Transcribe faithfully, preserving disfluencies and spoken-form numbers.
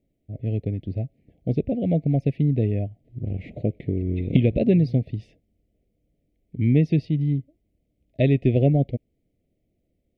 Il reconnaît tout ça. On sait pas vraiment comment ça finit d'ailleurs. Bah, je crois que... Il a pas donné son fils. Mais ceci dit, elle était vraiment tombée.